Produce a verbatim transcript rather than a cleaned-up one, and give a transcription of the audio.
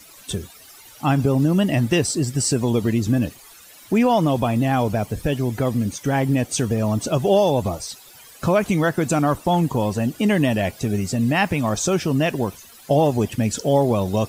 two. I'm Bill Newman, and this is the Civil Liberties Minute. We all know by now about the federal government's dragnet surveillance of all of us, collecting records on our phone calls and internet activities and mapping our social networks, all of which makes Orwell look